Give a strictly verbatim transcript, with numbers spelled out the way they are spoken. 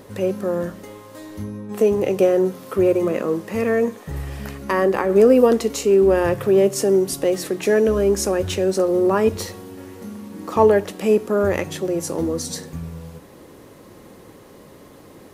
paper thing again, creating my own pattern. And I really wanted to uh, create some space for journaling, so I chose a light colored paper. Actually, it's almost